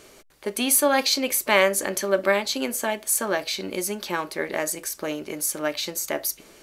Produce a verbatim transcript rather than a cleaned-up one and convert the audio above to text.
The deselection expands until a branching inside the selection is encountered as explained in selection steps.